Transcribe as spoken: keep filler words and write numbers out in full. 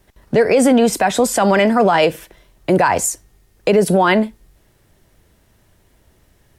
There is a new special someone in her life. And guys, it is one